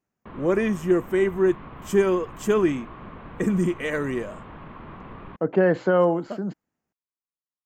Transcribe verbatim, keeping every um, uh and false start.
What is your favorite chil- chili in the area? Okay, so since